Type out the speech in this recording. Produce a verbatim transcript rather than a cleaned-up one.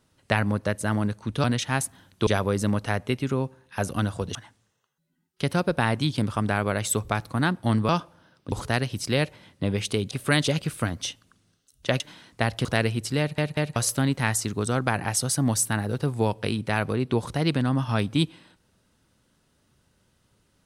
در مدت زمان کوتاهش هست دو جوایز متعددی رو از آن خودش کنه. کتاب بعدی که میخوام دربارش صحبت کنم عنوان دختر هیتلر نوشته جکی فرنچ. جکی فرنچ جک در دختر هیتلر داستانی تاثیرگذار بر اساس مستندات واقعی درباره دختری به نام هایدی